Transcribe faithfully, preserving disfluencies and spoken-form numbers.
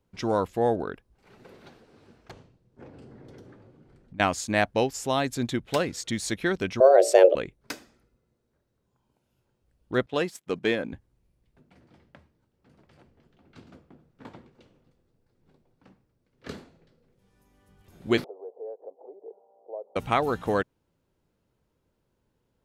Drawer forward. Now snap both slides into place to secure the drawer assembly. Replace the bin. With the power cord,